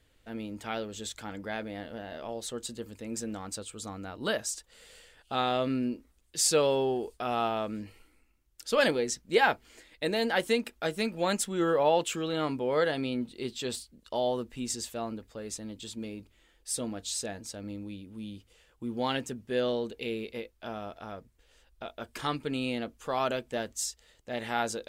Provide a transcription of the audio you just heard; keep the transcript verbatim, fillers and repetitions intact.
I mean, Tyler was just kind of grabbing at, at all sorts of different things, and Nonsuch was on that list. Um, so, um, so anyways, yeah. And then I think I think once we were all truly on board, I mean, it just all the pieces fell into place, and it just made so much sense. I mean, we we we wanted to build a a a, a, a company and a product that's that has a,